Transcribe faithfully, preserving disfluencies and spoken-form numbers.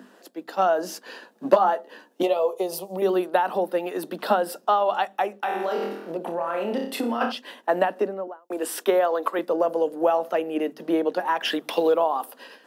because, but, you know, is really, that whole thing is because, oh, I, I, I like the grind too much, and that didn't allow me to scale and create the level of wealth I needed to be able to actually pull it off.